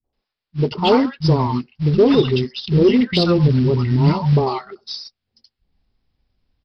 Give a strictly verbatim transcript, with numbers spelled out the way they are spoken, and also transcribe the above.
The pirate's on, the villagers later settled in what are now Baras.